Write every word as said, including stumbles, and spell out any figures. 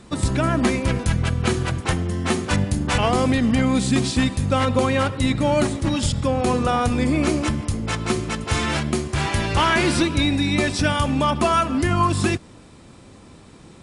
Kami Ami music siktago ya igor uskolani Isaac India chama par music